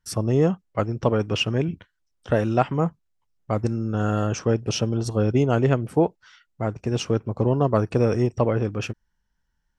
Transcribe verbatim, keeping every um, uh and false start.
صينية، بعدين طبقة بشاميل، رق اللحمة، بعدين آه، شوية بشاميل صغيرين عليها من فوق، بعد كده شوية مكرونة، بعد كده ايه طبقة البشاميل.